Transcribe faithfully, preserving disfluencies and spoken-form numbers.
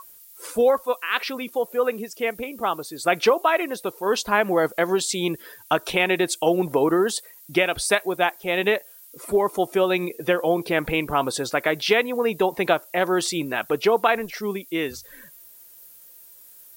for, for actually fulfilling his campaign promises. Like, Joe Biden is the first time where I've ever seen a candidate's own voters get upset with that candidate for fulfilling their own campaign promises. Like, I genuinely don't think I've ever seen that. But Joe Biden truly is